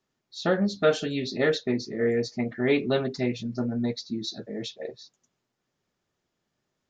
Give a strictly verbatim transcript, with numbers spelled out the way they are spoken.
Certain special-use airspace areas can create limitations on the mixed use of airspace.